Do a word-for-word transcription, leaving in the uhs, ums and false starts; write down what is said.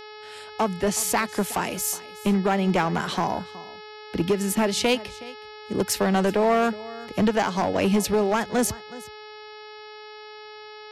of the sacrifice in running down that hall. But he gives his head a shake. He looks for another door. At the end of that hallway, his relentless